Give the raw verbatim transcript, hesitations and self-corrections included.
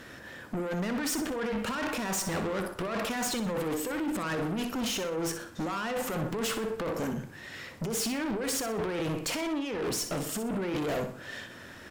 We're a member-supported podcast network broadcasting over thirty-five weekly shows live from Bushwick, Brooklyn. This year, we're celebrating ten years of food radio.